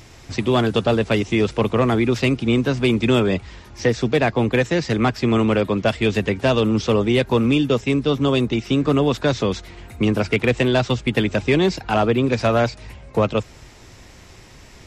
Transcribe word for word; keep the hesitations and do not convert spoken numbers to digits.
Sitúan el total de fallecidos por coronavirus en quinientos veintinueve. Se supera con creces el máximo número de contagios detectado en un solo día con mil doscientos noventa y cinco nuevos casos, mientras que crecen las hospitalizaciones al haber ingresadas cuatro.